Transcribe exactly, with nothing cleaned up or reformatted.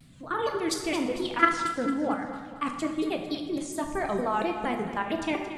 I understand that he asked for more after he had eaten the supper allotted by the dietary.